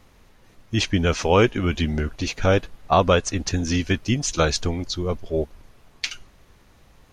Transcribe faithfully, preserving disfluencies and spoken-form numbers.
Ich bin erfreut über die Möglichkeit, arbeitsintensive Dienstleistungen zu erproben.